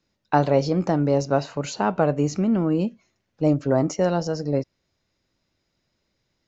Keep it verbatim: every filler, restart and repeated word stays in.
El règim també es va esforçar per disminuir la influència de les esglésies.